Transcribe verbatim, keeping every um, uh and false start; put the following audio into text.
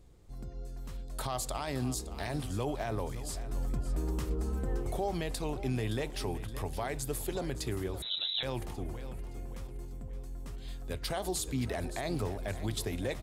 cast irons and low alloys. Core metal in the electrode provides the filler material weld pool. The travel speed and angle at which the electrode